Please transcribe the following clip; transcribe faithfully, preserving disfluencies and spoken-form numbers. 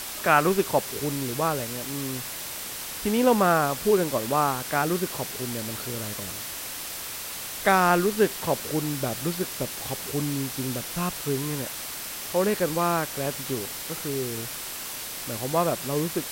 การรู้สึกขอบคุณหรือว่าอะไรเงี้ยทีนี้เรามาพูดกันก่อนว่าการรู้สึกขอบคุณเนี่ยมันคืออะไรก่อนการรู้สึกขอบคุณแบบรู้สึกแบบขอบคุณจริงๆแบบซาบซึ้งเนี่ยเขาเรียกกันว่า gratitude ก็คือหมายความว่าแบบเรารู้สึก